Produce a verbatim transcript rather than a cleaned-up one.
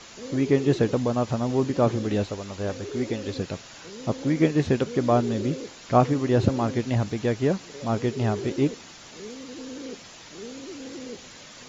Quick entry setup बना था ना, वो भी काफ़ी बढ़िया सा बना था यहाँ पे क्विक एंट्री सेटअप। अब क्विक एंट्री सेटअप के बाद में भी काफ़ी बढ़िया सा मार्केट ने यहाँ पे क्या किया, मार्केट ने यहाँ पे एक